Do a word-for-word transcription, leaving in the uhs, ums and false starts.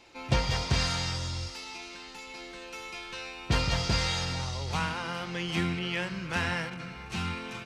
Now I'm a union man,